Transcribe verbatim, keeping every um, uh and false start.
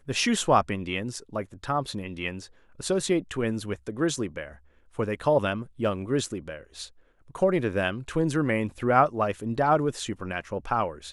The Shuswap Indians, like the Thompson Indians, associate twins with the grizzly bear, for they call them young grizzly bears. According to them, twins remain throughout life endowed with supernatural powers,